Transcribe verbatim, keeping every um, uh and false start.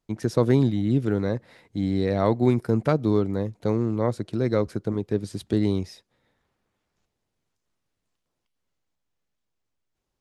em que você só vê em livro, né? E é algo encantador, né? Então, nossa, que legal que você também teve essa experiência.